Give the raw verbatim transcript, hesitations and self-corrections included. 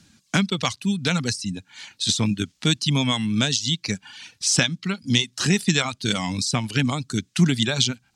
un peu partout dans la Bastide. Ce sont de petits moments magiques, simples, mais très fédérateurs. On sent vraiment que tout le village